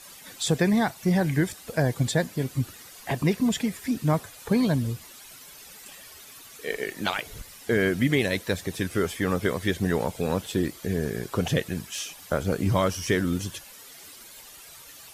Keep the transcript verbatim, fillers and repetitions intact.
Så den her, det her løft af kontanthjælpen, er den ikke måske fint nok på en eller anden måde? Øh, nej. Øh, vi mener ikke, der skal tilføres fire hundrede og femogfirs millioner kroner til øh, kontanthjælps, altså i højere sociale ydelser